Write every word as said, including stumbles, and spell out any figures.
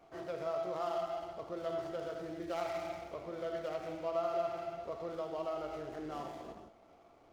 محدثاتها وكل محدثة بدعة وكل بدعة ضلالة وكل ضلالة في النار.